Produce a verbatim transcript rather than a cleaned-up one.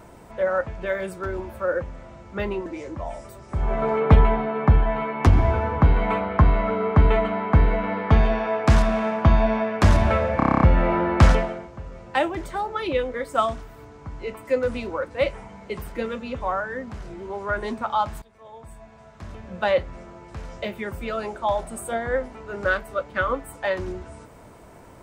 there there is room for many to be involved. I would tell my younger self, it's gonna be worth it. It's gonna be hard. You will run into obstacles, but if you're feeling called to serve, then that's what counts. And